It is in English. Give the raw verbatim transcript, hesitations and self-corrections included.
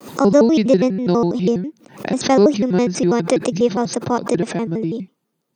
Although we didn't know him, as fellow humans we wanted to give our support to the family.